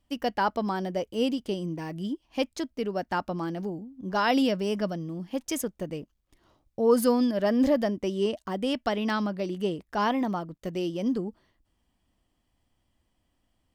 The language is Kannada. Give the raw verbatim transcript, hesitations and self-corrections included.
ಜಾಗತಿಕ ತಾಪಮಾನದ ಏರಿಕೆಯಿಂದಾಗಿ ಹೆಚ್ಚುತ್ತಿರುವ ತಾಪಮಾನವು ಗಾಳಿಯ ವೇಗವನ್ನು ಹೆಚ್ಚಿಸುತ್ತದೆ, ಓಝೋನ್ ರಂಧ್ರದಂತೆಯೇ ಅದೇ ಪರಿಣಾಮಗಳಿಗೆ ಕಾರಣವಾಗುತ್ತದೆ ಎಂದು